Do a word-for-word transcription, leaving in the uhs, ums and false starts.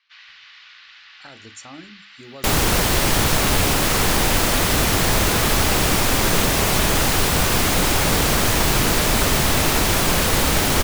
At the time, he was